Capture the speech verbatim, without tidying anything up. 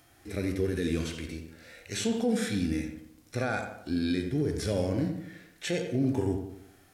traditori degli ospiti, e sul confine tra le due zone c'è un gruppo